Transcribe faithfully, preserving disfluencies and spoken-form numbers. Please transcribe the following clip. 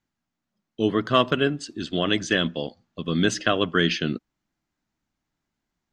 Overconfidence is one example of a miscalibration.